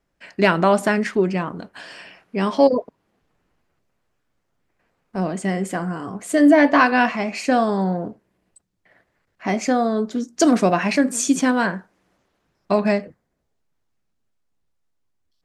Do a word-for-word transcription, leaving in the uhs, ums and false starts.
两到三处这样的。然后，呃，我现在想想啊，现在大概还剩还剩就这么说吧，还剩七千万。OK。